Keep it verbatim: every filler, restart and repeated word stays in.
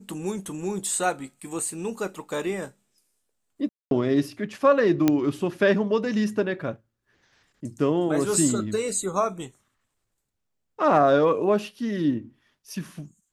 muito, muito, muito, sabe? Que você nunca trocaria? Então, é esse que eu te falei, do eu sou ferro modelista, né, cara? Então, Mas você só assim, tem esse hobby? ah, eu, eu acho que se,